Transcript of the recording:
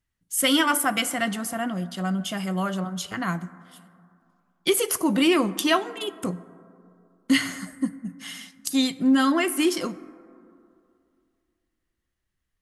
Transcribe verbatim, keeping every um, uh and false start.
sem ela saber se era dia ou se era noite. Ela não tinha relógio, ela não tinha nada. E se descobriu que é um mito, que não existe.